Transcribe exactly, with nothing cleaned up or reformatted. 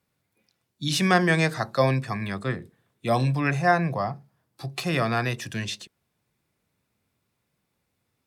이십만 명에 가까운 병력을 영불 해안과 북해 연안에 주둔시키고